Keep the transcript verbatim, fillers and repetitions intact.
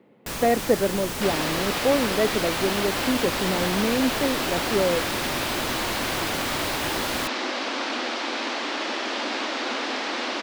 Perse per molti anni, e poi invece dal duemilacinque finalmente la sua